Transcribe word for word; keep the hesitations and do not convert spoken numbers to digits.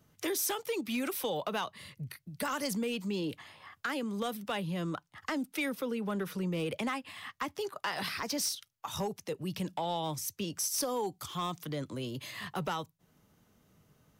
There's something beautiful about God has made me. I am loved by him. I'm fearfully, wonderfully made. And I, I think I, I just hope that we can all speak so confidently about